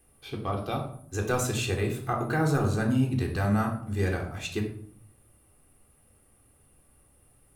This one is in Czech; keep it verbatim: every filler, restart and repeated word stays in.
Šeparda? Zeptal se šerif a ukázal za něj, kde Dana, Věra a Štěp